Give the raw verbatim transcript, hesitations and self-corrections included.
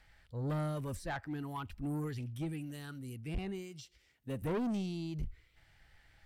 love of Sacramento entrepreneurs and giving them the advantage that they need